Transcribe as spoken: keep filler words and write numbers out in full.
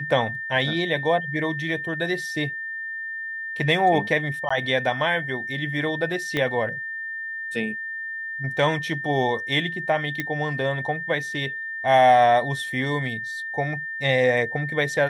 Então, aí Ah, ele agora virou o diretor da D C. Que nem o sim, Kevin Feige é da Marvel, ele virou o da D C agora. sim. Então, tipo, ele que tá meio que comandando como que vai ser ah, os filmes, como, é, como que vai ser